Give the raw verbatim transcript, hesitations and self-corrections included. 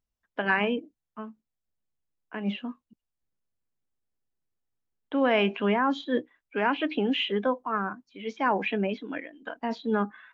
本来，啊啊，你说。对，主要是主要是平时的话，其实下午是没什么人的。但是呢，